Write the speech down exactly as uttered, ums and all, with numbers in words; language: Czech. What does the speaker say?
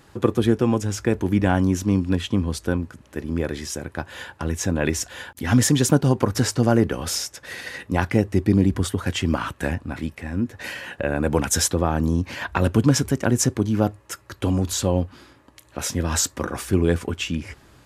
Protože je to moc hezké povídání s mým dnešním hostem, kterým je režisérka Alice Nellis. Já myslím, že jsme toho procestovali dost. Nějaké tipy, milí posluchači, máte na víkend nebo na cestování, ale pojďme se teď, Alice, podívat k tomu, co vlastně vás profiluje v očích.